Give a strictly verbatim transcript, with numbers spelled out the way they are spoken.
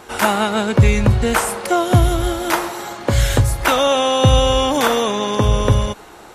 Out in the storm.